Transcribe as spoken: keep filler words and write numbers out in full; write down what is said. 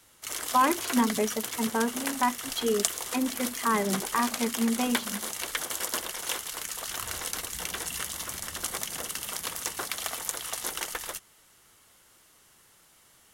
Large numbers of Cambodian refugees entered Thailand after the invasion.